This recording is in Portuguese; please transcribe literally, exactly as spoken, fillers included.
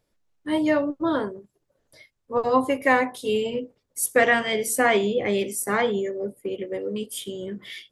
Aí eu, mano, vou ficar aqui esperando ele sair. Aí ele saiu, meu filho, bem bonitinho.